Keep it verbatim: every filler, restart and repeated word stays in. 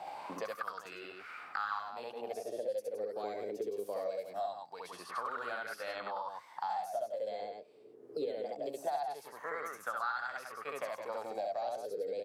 difficulty uh, making a decision that's going to require him to move far away from home, which is totally understandable. Uh, something that, you know, it's not just recruits. It's a lot of high school kids have to go through that process where they're